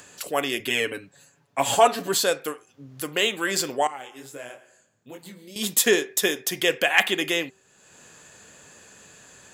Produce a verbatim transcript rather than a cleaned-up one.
twenty a game, and one hundred percent the, the main reason why is that when you need to, to, to get back in a game,